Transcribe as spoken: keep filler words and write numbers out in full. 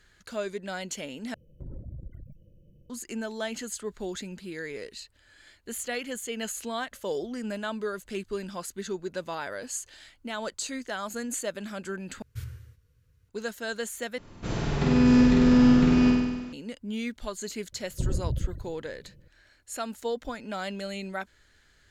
COVID nineteen in the latest reporting period. The state has seen a slight fall in the number of people in hospital with the virus, now at two thousand seven hundred twenty, with a further seven new positive test results recorded. Some four point nine million rapid